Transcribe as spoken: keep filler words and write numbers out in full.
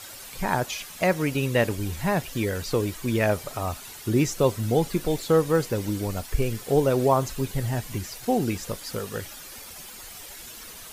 catch everything that we have here. So if we have a list of multiple servers that we want to ping all at once, we can have this full list of servers.